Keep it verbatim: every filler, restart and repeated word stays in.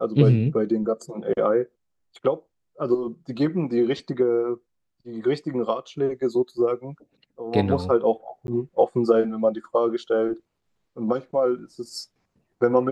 Also bei, Mhm. bei den ganzen A I. Ich glaube, also die geben die richtige, die richtigen Ratschläge sozusagen, aber man muss Genau. halt auch offen, offen sein, wenn man die Frage stellt. Und manchmal ist es, wenn man